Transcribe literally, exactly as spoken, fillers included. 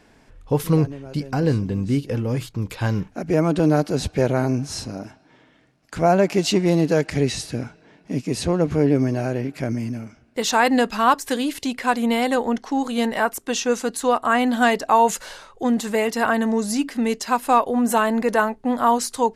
Hoffnung, die allen den Weg erleuchten kann. Abbiamo donato speranza, quale che ci viene da Cristo e che solo può illuminare il cammino. Der scheidende Papst rief die Kardinäle und Kurienerzbischöfe zur Einheit auf und wählte eine Musikmetapher, um seinen Gedanken Ausdruck